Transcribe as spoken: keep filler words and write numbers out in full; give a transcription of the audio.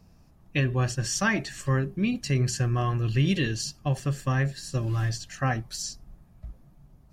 It was a site for meetings among the leaders of the five civilized tribes.